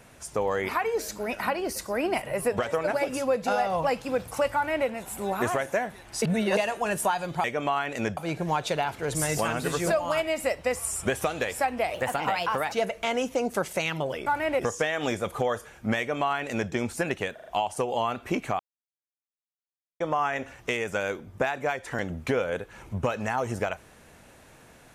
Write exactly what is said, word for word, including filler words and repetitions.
story. How do you screen? How do you screen it? Is it right the way you would do oh. it? Like you would click on it and it's live. It's right there. So you get it when it's live in public. Megamind in the. You can watch it after as many times as you want. So when is it? This this Sunday. Sunday. This okay. Sunday. Right. Correct. Do you have anything for families? On it, for families, of course, Megamind in the Doom Syndicate, also on Peacock. Megamind is a bad guy turned good, but now he's got a